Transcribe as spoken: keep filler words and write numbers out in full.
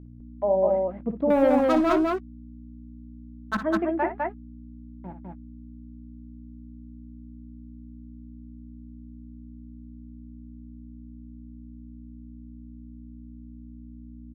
어, 보통 하나? 아, 한 색깔? 어, 어.